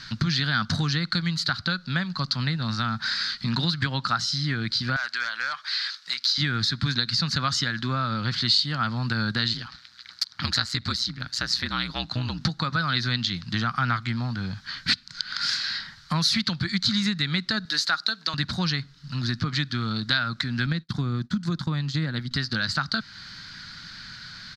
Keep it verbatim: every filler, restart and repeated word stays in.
On peut gérer un projet comme une start-up, même quand on est dans un, une grosse bureaucratie euh, qui va à deux à l'heure et qui euh, se pose la question de savoir si elle doit euh, réfléchir avant de, d'agir. Donc ça, c'est possible. Ça se fait dans les grands comptes, donc pourquoi pas dans les O N G ? Déjà, un argument de... Ensuite, on peut utiliser des méthodes de start-up dans des projets. Donc vous n'êtes pas obligé de, de, de mettre toute votre O N G à la vitesse de la start-up.